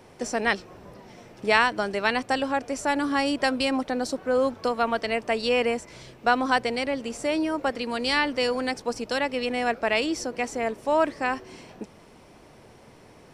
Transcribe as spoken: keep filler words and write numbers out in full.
Artesanal, ya donde van a estar los artesanos ahí también mostrando sus productos, vamos a tener talleres, vamos a tener el diseño patrimonial de una expositora que viene de Valparaíso, que hace alforjas.